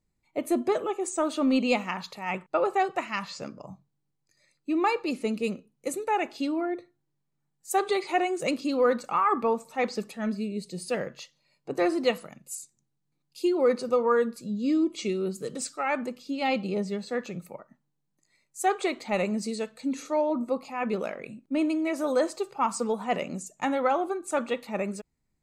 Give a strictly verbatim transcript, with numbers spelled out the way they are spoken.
It's a bit like a social media hashtag, but without the hash symbol. You might be thinking, isn't that a keyword? Subject headings and keywords are both types of terms you use to search, but there's a difference. Keywords are the words you choose that describe the key ideas you're searching for. Subject headings use a controlled vocabulary, meaning there's a list of possible headings, and the relevant subject headings